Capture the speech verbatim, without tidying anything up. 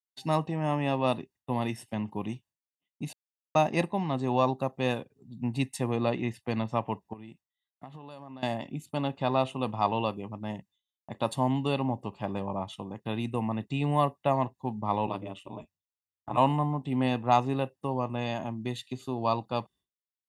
National টিমে আমি আবার তোমার স্পেন করি। ইস আ এরকম না যে ওয়ার্ল্ড কাপে জিতছে বইলা স্পেনে সাপোর্ট করি। আসলে মানে স্পেনের খেলা আসলে ভালো লাগে। মানে একটা ছন্দের মতো খেলে ওরা আসলে। একটা রিদম মানে টিম ওয়ার্কটা আমার খুব ভালো লাগে আসলে। আর অন্যান্য টিমে ব্রাজিলের তো মানে আ বেশ কিছু ওয়ার্ল্ড কাপ